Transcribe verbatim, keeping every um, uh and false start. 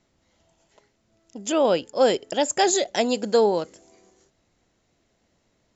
джой ой расскажи анекдот